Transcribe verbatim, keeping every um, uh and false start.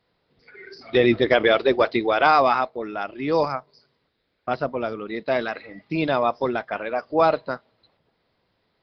del intercambiador de Guatiguará, baja por La Rioja, pasa por la glorieta de la Argentina, va por la carrera cuarta,